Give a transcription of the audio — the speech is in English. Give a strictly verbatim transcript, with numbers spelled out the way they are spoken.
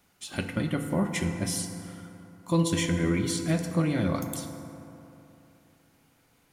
had made a fortune as concessionaires at Coney Island.